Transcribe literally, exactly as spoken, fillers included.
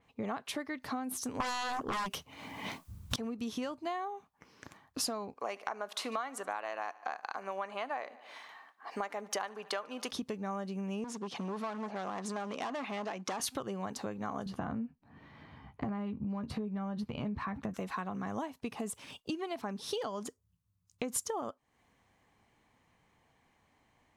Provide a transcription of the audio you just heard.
You're not triggered constantly. Like, can we be healed now? So, like, I'm of two minds about it. I, I, on the one hand, I, I'm like, I'm done. We don't need to keep acknowledging these. We can move on with our lives. And on the other hand, I desperately want to acknowledge them. And I want to acknowledge the impact that they've had on my life. Because even if I'm healed, it's still